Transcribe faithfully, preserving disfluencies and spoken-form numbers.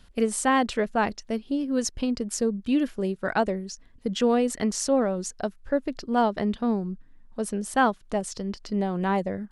It is sad to reflect that he who has painted so beautifully for others the joys and sorrows of perfect love and home was himself destined to know neither.